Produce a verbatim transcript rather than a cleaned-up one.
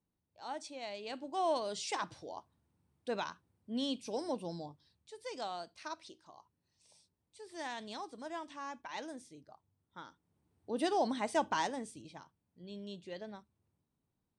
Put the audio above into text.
而且也不够炫普，对吧？你琢磨琢磨，就这个 topic， 就是你要怎么让它 balance 一个哈？我觉得我们还是要 balance 一下，你你觉得呢？